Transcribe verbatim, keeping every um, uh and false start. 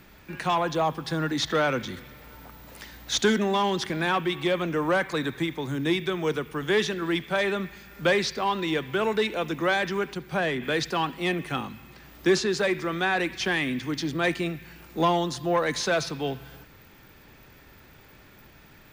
College opportunity strategy. Student loans can now be given directly to people who need them with a provision to repay them based on the ability of the graduate to pay, based on income. This is a dramatic change which is making loans more accessible